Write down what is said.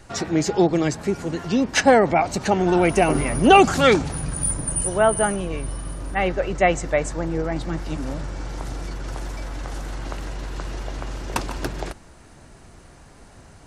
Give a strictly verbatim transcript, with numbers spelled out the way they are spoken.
It took me to organise people that you care about to come all the way down here. No clue! Well, well done you. Now you've got your database when you arrange my funeral.